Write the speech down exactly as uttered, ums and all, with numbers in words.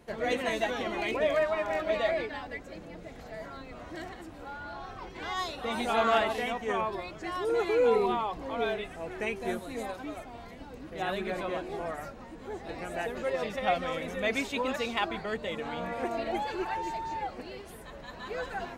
Right there, that camera right there. Wait, wait, wait, wait, right there. No, they're taking a picture. Hi. Thank you so much. Thank you. Great job. Oh, wow. All right. Oh, thank you. Thank you. Yeah, thank you so much, Laura. Come back. She's coming. Maybe she can sing happy birthday to me.